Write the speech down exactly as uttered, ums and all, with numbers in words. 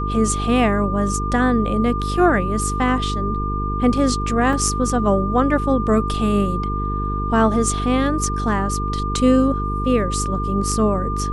His hair was done in a curious fashion, and his dress was of a wonderful brocade, while his hands clasped two fierce-looking swords.